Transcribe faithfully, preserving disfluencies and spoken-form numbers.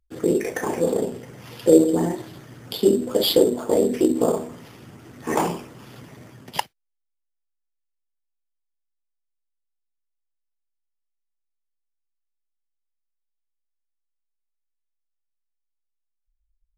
Please, God willing. Stay blessed. Keep pushing play, people. Bye.